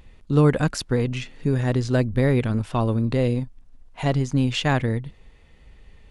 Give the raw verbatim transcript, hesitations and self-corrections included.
Lord Uxbridge, who had his leg buried on the following day, had his knee shattered.